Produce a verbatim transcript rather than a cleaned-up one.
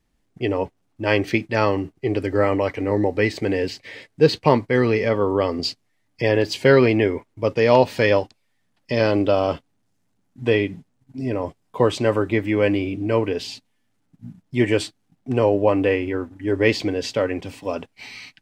you know, nine feet down into the ground like a normal basement is. This pump barely ever runs, and it's fairly new, but they all fail, and uh, they, you know, of course, never give you any notice. You just know one day your your basement is starting to flood.